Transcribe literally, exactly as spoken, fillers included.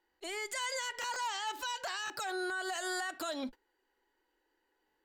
Ijanya kale fata kon no lella kon